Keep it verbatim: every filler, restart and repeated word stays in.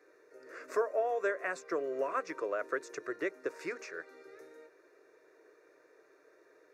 For all their astrological efforts to predict the future,